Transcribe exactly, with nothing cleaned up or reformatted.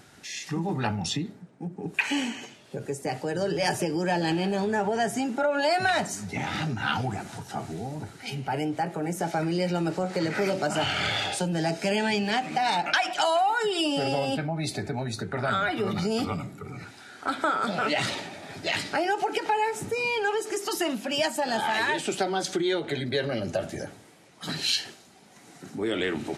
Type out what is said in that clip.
Luego hablamos, ¿sí? Yo que este acuerdo le asegura a la nena una boda sin problemas. Ya, Maura, por favor. Emparentar con esa familia es lo mejor que le pudo pasar. Son de la crema y nata. ¡Ay, ay! Perdón, te moviste, te moviste, perdón. Ay, perdona, oye. Perdona, perdona. Ajá. Ya, ya. Ay, no, ¿por qué paraste? ¿No ves que esto se enfría, Salazar? Ay, esto está más frío que el invierno en la Antártida. Ay. Voy a leer un poco.